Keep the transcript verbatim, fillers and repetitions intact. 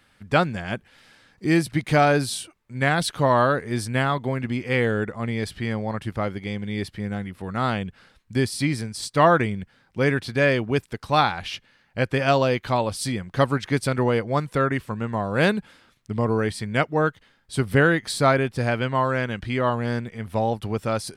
done that is because NASCAR is now going to be aired on E S P N one oh two point five The Game and E S P N ninety-four point nine this season, starting later today with the Clash at the L A Coliseum. Coverage gets underway at one thirty from M R N, the Motor Racing Network. So very excited to have M R N and P R N involved with us